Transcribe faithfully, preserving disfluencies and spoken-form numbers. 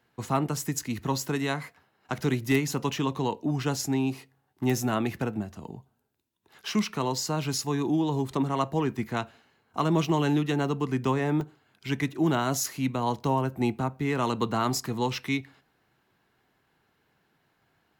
vo fantastických prostrediach a ktorých dej sa točil okolo úžasných, neznámych predmetov. Šuškalo sa, že svoju úlohu v tom hrala politika, ale možno len ľudia nadobudli dojem, že keď u nás chýbal toaletný papier alebo dámske vložky,